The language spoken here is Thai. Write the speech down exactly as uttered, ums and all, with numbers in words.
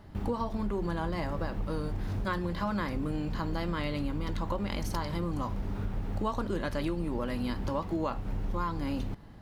กูเขาคงดูมาแล้วแหละว่าแบบเอองานมึงเท่าไหนมึงทำได้ไหมอะไรเงี้ยไม่งั้นเขาก็ไม่แอสไซน์ให้มึงหรอกกูว่าคนอื่นอาจจะยุ่งอยู่อะไรเงี้ยแต่ว่ากูอะว่างไง